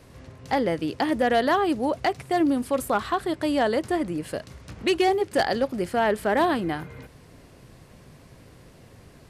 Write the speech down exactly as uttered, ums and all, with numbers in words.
الذي أهدر لاعبو أكثر من فرصة حقيقية للتهديف، بجانب تألق دفاع الفراعنة.